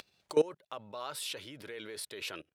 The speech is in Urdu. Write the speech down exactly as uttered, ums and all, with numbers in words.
کوٹ عباس شہید ریلوے اسٹیشن